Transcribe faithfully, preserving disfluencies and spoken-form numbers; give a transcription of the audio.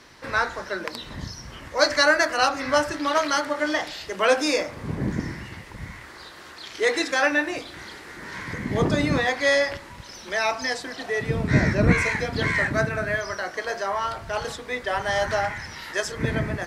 नाक पकड़ ले और इस कारण खराब इनवास्तित मानो नाक पकड़ ले कि बड़की है एक ही कारण है नहीं। वो तो यूँ है कि मैं आपने एसिडिटी दे रही हूँ, मैं हजारों संख्या में जब चमका दड़ा रहे बट अकेला जावा कल सुबह जान आया था जैसलमेर में मैंने